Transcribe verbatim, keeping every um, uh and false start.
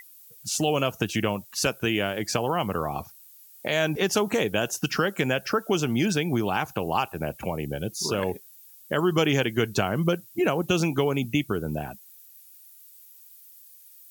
slow enough that you don't set the uh, accelerometer off. And it's okay. That's the trick. And that trick was amusing. We laughed a lot in that twenty minutes. Right. So everybody had a good time. But, you know, it doesn't go any deeper than that.